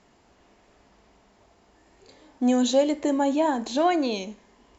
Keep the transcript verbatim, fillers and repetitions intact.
неужели ты моя jony